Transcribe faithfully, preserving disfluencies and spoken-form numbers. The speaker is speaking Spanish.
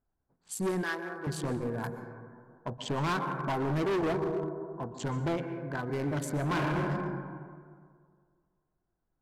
Cien años de soledad. Opción A, Pablo Neruda. Opción B, Gabriel García Márquez.